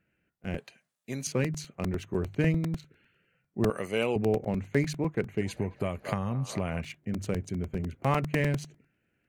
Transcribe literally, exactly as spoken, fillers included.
at insights underscore things. We're available on Facebook at facebook.com slash insights into things podcast.